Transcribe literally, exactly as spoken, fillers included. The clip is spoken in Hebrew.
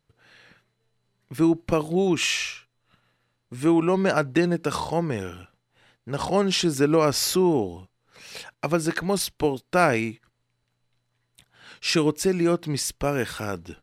והוא פרוש, והוא לא מעדן את החומר. נכון שזה לא אסור, אבל זה כמו ספורטאי שרוצה להיות מספר אחד.